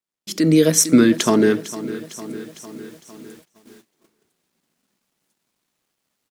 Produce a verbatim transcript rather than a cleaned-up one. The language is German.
Nicht in die Restmülltonne.